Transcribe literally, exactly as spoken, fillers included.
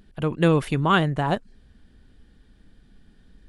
I don't know if you mind that.